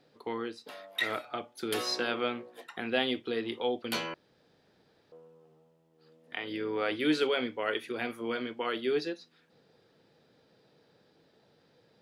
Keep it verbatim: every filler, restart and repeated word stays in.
chords uh, up to a seven, and then you play the open, and you uh, use a whammy bar. If you have a whammy bar, use it.